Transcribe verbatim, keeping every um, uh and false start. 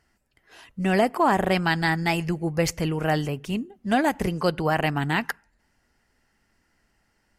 Nolako harremana nahi dugu beste lurraldeekin? Nola trinkotu harremanak?